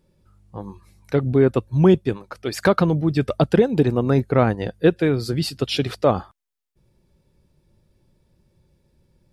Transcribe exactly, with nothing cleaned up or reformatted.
как бы этот мэппинг, то есть как оно будет отрендерено на экране, это зависит от шрифта.